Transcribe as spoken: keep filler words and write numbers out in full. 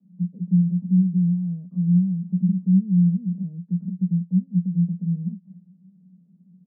et qu'on ait retrouvé déjà un lien entre, entre nous et nous-mêmes, euh, ce que très peu de gens ont, en fait, d'une certaine manière.